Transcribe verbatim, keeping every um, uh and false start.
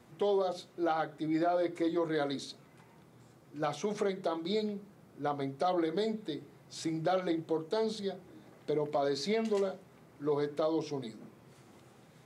todas las actividades que ellos realizan. Las sufren también, lamentablemente, sin darle importancia, pero padeciéndola los Estados Unidos.